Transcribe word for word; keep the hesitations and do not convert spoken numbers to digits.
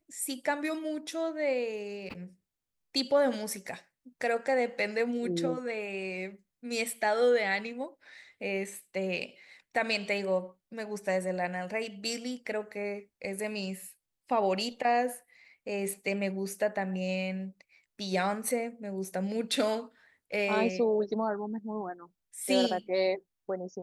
sí cambio mucho de tipo de música. Creo que depende mucho Mm, de mi estado de ánimo. Este, también te digo, me gusta desde Lana del Rey. Billie creo que es de mis favoritas. Este, me gusta también Beyoncé, me gusta mucho. Ay, su Eh, último álbum es muy bueno. De verdad sí. que buenísimo.